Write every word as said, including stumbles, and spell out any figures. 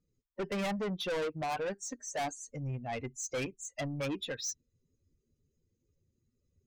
The band enjoyed moderate success in the United States and major success